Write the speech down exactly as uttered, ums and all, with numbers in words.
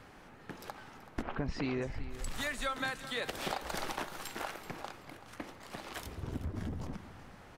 You can see that. Here's your med kit.